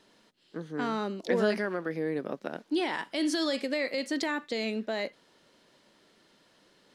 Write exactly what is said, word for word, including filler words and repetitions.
Mm-hmm. Um, or, I feel like I remember hearing about that. Yeah. And so, like, there it's adapting, but